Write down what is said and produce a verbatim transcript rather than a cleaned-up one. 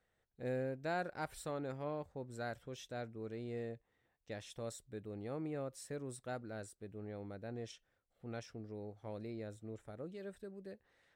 در افسانه ها خب زرتشت در دوره گشتاس به دنیا میاد. سه روز قبل از به دنیا اومدنش خونشون رو حاله ای از نور فرا گرفته بوده